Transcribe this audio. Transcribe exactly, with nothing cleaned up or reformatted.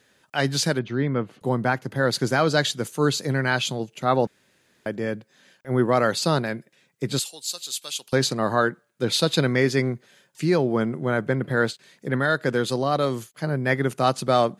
I just had a dream of going back to Paris because that was actually the first international travel I did. And we brought our son, and it just holds such a special place in our heart. There's such an amazing feel when, when I've been to Paris. In America, there's a lot of kind of negative thoughts about